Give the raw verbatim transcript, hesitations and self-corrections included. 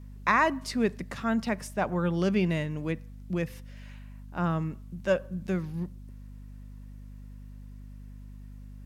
add to it the context that we're living in with with um, the the